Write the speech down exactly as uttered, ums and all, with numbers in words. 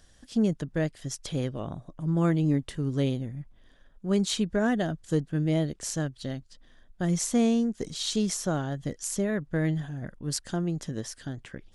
Looking at the breakfast table a morning or two later, when she brought up the dramatic subject by saying that she saw that Sarah Bernhardt was coming to this country,